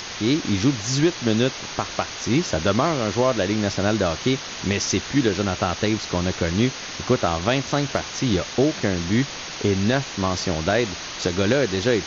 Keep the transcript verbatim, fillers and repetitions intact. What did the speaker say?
Et il joue dix-huit minutes par partie. Ça demeure un joueur de la Ligue nationale de hockey, mais c'est plus le Jonathan Toews qu'on a connu. Écoute, en vingt-cinq parties, il n'y a aucun but et neuf mentions d'aide. Ce gars-là a déjà été